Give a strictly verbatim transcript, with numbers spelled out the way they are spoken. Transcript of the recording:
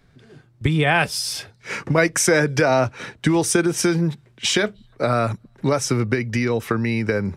B S. Mike said uh, dual citizenship, uh, less of a big deal for me than